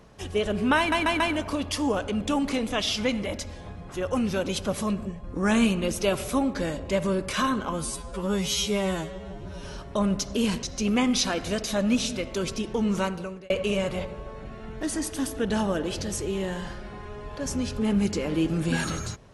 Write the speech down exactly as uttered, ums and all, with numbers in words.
während meine, meine Kultur im Dunkeln verschwindet, für unwürdig befunden. Rain ist der Funke der Vulkanausbrüche und ehrt, die Menschheit wird vernichtet durch die Umwandlung der Erde. Es ist fast bedauerlich, dass ihr das nicht mehr miterleben werdet.